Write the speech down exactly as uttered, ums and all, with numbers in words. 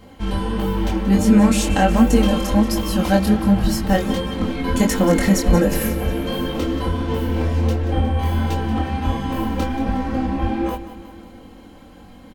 Le dimanche à vingt et une heures trente sur Radio Campus Paris quatre-vingt-treize point neuf.